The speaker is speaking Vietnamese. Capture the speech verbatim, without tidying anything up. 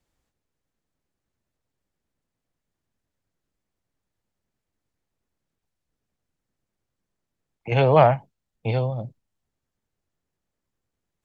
Nghỉ hưu hả? Nghỉ hưu hả?